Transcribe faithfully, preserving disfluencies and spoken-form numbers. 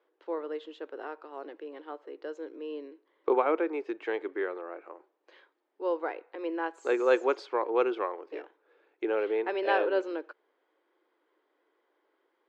poor relationship with alcohol and it being unhealthy doesn't mean... But why would I need to drink a beer on the ride home? Well, right. I mean, that's... Like, like what's wrong? What is wrong with yeah. you? You know what I mean? I mean, that and... doesn't occur.